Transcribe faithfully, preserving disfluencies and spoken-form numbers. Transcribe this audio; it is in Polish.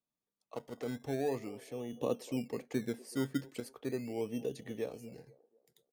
A potem położył się i patrzył porczywie w sufit, przez który było widać gwiazdy.